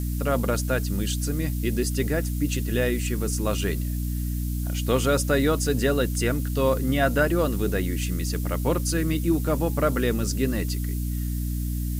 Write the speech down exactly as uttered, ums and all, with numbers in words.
быстро обрастать мышцами и достигать впечатляющего сложения. А что же остается делать тем, кто не одарен выдающимися пропорциями и у кого проблемы с генетикой?